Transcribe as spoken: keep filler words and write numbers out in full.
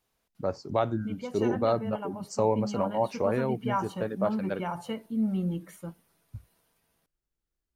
بس وبعد Mi الشروق piacerebbe بقى avere la بناخد vostra نتصور مثلا opinione ونقعد su cosa شوية vi وبننزل piace, تاني بقى non عشان vi نرجع. piace in Minix.